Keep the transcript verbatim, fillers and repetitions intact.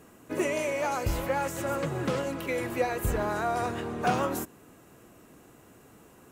Aș vrea să închei viața.